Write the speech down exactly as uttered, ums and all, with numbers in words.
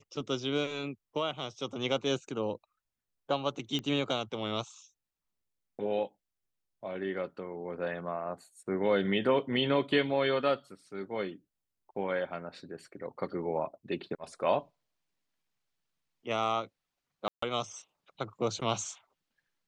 ちょっと自分、怖い話ちょっと苦手ですけど、頑張って聞いてみようかなって思います。お、ありがとうございます。すごい、身ど、身の毛もよだつ、すごい怖い話ですけど、覚悟はできてますか？いやー、頑張ります。覚悟します。